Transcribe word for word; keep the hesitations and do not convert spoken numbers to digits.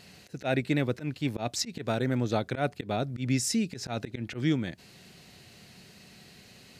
तारिकीन वतन की वापसी के बारे में मुज़ाकरात के बाद बीबीसी के साथ एक इंटरव्यू में